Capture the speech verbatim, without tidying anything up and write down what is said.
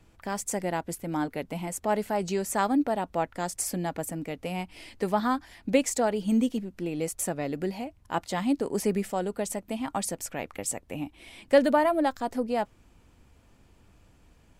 Podcast अगर आप इस्तेमाल करते हैं, स्पॉटिफाई, जियो सावन पर आप पॉडकास्ट सुनना पसंद करते हैं तो वहाँ बिग स्टोरी हिंदी की भी प्लेलिस्ट्स अवेलेबल है। आप चाहें तो उसे भी फॉलो कर सकते हैं और सब्सक्राइब कर सकते हैं। कल दोबारा मुलाकात होगी आप